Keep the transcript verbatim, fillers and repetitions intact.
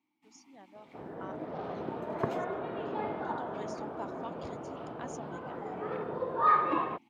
Aussi alors à écouter ses idées, tout en restant parfois critique à son égard.